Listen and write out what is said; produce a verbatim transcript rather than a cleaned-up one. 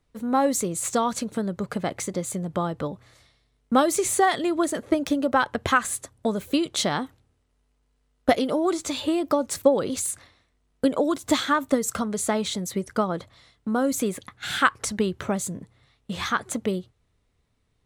of Moses, starting from the book of Exodus in the Bible, Moses certainly wasn't thinking about the past or the future, but in order to hear God's voice, in order to have those conversations with God, Moses had to be present. He had to be